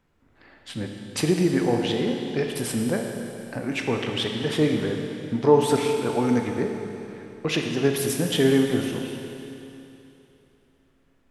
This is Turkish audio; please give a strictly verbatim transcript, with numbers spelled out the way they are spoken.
Şimdi üç D bir objeyi web sitesinde yani üç boyutlu bir şekilde şey gibi, browser oyunu gibi o şekilde web sitesine çevirebiliyorsunuz.